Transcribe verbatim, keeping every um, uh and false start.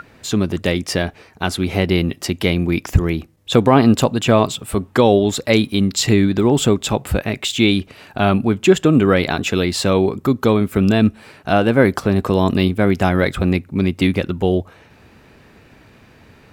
some of the data as we head in to game week three. So Brighton top the charts for goals, eight in two. They're also top for X G um, with just under eight actually. So good going from them. Uh, they're very clinical, aren't they? Very direct when they when they do get the ball.